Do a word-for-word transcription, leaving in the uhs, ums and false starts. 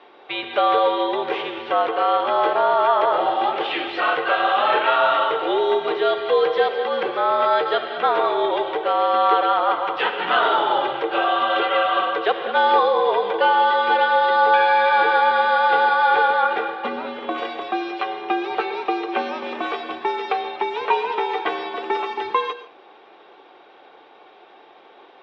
पिता ओम शिव साकारा, ओम शिव साकारा, ओम जपो जपना जपना ओमकारा, जपना ओमकारा, जपना ओमकारा।